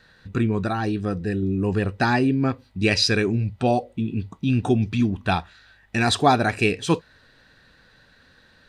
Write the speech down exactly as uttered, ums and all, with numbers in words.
il primo drive dell'overtime di essere un po' in- incompiuta. È una squadra che sotto